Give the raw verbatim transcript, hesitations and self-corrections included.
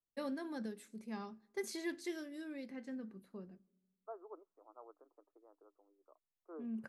没有那么的出挑。但其实这个 Yuri 他真的不错的。那如果你喜欢他，我真挺推荐这个综艺的。就是嗯，